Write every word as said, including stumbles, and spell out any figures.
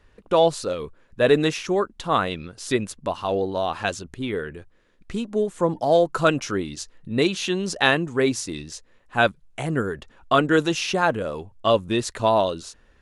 Also, that in the short time since Baha'u'llah has appeared, people from all countries, nations, and races have entered under the shadow of this cause.